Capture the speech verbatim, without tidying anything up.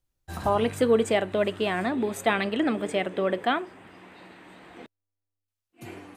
Horlicks കൂടി ചേർത്ത് കൊടുക്കുകയാണ്. ബൂസ്റ്റ് ആണെങ്കിൽ നമുക്ക് ചേർത്ത് കൊടുക്കാം.